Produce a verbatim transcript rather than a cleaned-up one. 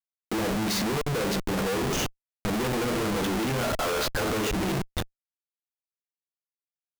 L'admissió dels guanyadors havia donat la majoria a les cambres unides.